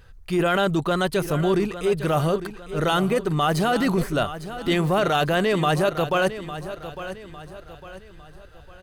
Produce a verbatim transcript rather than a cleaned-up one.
किराणा दुकानाच्या समोरील एक ग्राहक रांगेत माझ्या आधी घुसला तेव्हा रागाने माझ्या कपाळाची